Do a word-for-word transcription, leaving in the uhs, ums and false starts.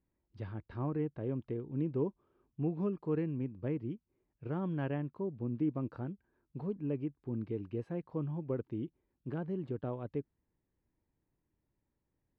ᱡᱟᱦᱟᱸ ᱴᱷᱟᱣ ᱨᱮ ᱛᱟᱭᱚᱢᱛᱮ ᱩᱱᱤ ᱫᱚ ᱢᱩᱜᱷᱚᱞ ᱠᱚᱨᱮᱱ ᱢᱤᱫ ᱵᱟᱹᱭᱨᱤ ᱨᱟᱢᱱᱟᱨᱟᱭᱚᱱ ᱠᱚ ᱵᱩᱱᱫᱤ ᱵᱟᱝᱠᱷᱟᱱ ᱜᱚᱡᱽ ᱞᱟᱹᱜᱤᱫ ᱯᱩᱱᱜᱮᱞ ᱜᱮᱥᱟᱭ ᱠᱷᱚᱱ ᱦᱚᱸ ᱵᱟᱹᱲᱛᱤ ᱜᱟᱫᱮᱞ ᱡᱚᱴᱟᱣ ᱟᱛᱮ